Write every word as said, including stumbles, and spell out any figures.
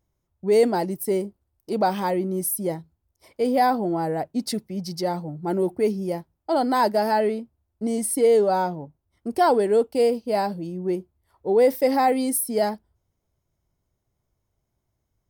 wee malite ịgbagharị n'isi ya. Ehi ahụ nwara ịchụpụ ijiji ahụ mana o kweghị ya. Ọ nọ na-agagharị n'isi ewu ahụ. Nke a were oke ehi ahụ iwe. O wee fegharịa isi ya